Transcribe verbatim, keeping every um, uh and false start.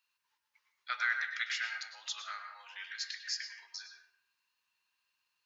Other depictions also have more realistic symbols in it.